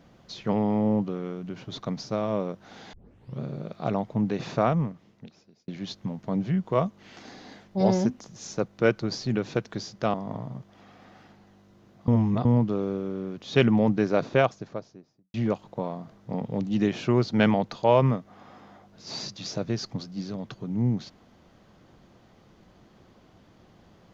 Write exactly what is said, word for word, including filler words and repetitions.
de, de choses comme ça euh, euh, à l'encontre des femmes. Mais C'est c'est juste mon point de vue, quoi. Bon, Mhm. c'est- ça peut être aussi le fait que c'est un un monde, euh, tu sais, le monde des affaires, des fois c'est c'est dur, quoi. On, on dit des choses, même entre hommes. Si tu savais ce qu'on se disait entre nous,